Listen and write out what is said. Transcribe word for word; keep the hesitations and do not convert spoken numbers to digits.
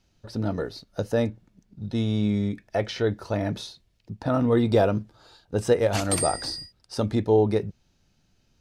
some numbers. I think the extra clamps, depending on where you get them, let's say eight hundred bucks. Some people get